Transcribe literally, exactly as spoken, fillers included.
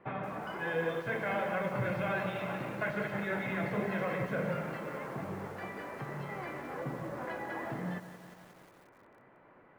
Czeka na rozprężalni, tak żebyśmy nie robili absolutnie żadnych przerw.